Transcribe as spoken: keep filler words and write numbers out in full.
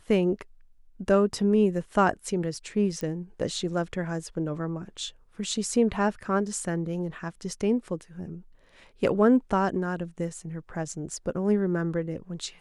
think, though to me the thought seemed as treason, that she loved her husband overmuch, for she seemed half condescending and half disdainful to him. Yet one thought not of this in her presence, but only remembered it when she